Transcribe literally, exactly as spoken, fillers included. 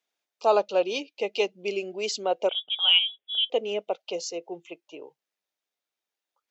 Cal aclarir que aquest bilingüisme territorial no tenia per què ser conflictiu.